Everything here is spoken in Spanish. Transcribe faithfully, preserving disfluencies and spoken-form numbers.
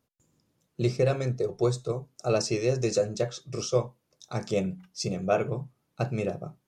Ligeramente opuesto a las ideas de Jean-Jacques Rousseau, a quien, sin embargo, admiraba.